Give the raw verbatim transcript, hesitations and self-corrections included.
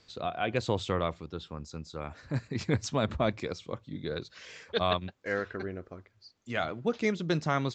So I, I guess I'll start off with this one since uh, it's my podcast. Fuck you guys. Um, Eric Arena podcast. Yeah. What games have been timeless